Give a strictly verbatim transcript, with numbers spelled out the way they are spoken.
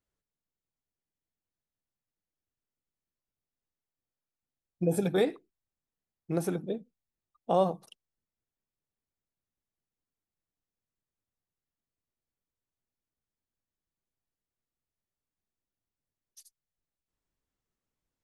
الناس اللي في ايه؟ الناس اللي في ايه؟ اه.